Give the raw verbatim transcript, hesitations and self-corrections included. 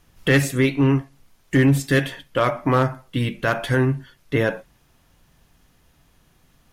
Deswegen dünstet Dagmar die Datteln der